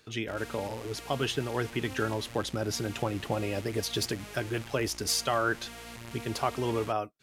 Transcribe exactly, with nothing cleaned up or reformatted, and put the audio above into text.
article. It was published in the Orthopedic Journal of Sports Medicine in twenty twenty. I think it's just a, a good place to start. We can talk a little bit about